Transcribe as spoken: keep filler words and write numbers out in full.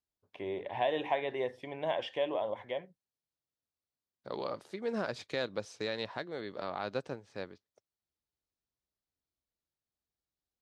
اوكي، هل الحاجة ديت في منها اشكال واحجام؟ هو في منها اشكال، بس يعني حجم بيبقى عادة ثابت.